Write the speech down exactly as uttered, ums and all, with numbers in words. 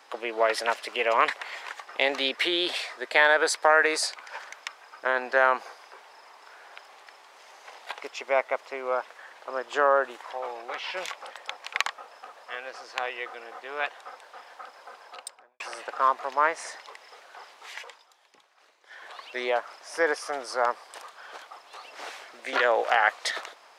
will be wise enough to get on. N D P, the cannabis parties, and um, get you back up to uh, a majority coalition. And this is how you're going to do it. This is the compromise. The uh, Citizens uh, Veto Act